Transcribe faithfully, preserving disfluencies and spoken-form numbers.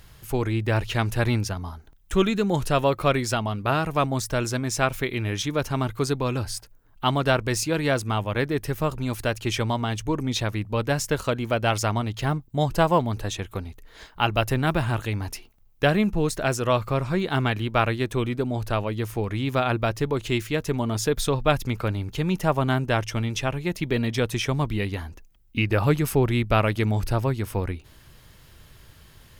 فوری در کمترین زمان. تولید محتوا کاری زمانبر و مستلزم صرف انرژی و تمرکز بالاست. اما در بسیاری از موارد اتفاق می‌افتد که شما مجبور می‌شوید با دست خالی و در زمان کم محتوا منتشر کنید. البته نه به هر قیمتی. در این پست از راهکارهای عملی برای تولید محتوای فوری و البته با کیفیت مناسب صحبت می‌کنیم که می‌توانند در چنین شرایطی به نجات شما بیایند. ایده‌های فوری برای محتوای فوری.